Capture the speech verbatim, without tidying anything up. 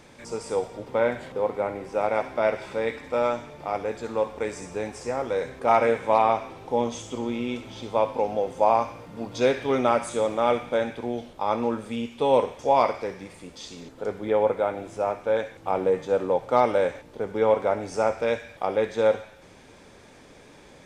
să se ocupe de organizarea perfectă a alegerilor prezidențiale, care va construi și va promova bugetul național pentru anul viitor, foarte dificil. Trebuie organizate alegeri locale, trebuie organizate alegeri